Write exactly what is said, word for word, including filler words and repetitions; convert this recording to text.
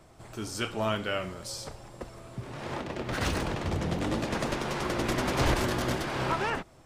to zip line down this.